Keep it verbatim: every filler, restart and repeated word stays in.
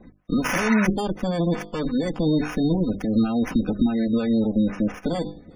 Настроение Торкина поддакивается музыкой в наушниках моей двоюродной сестры,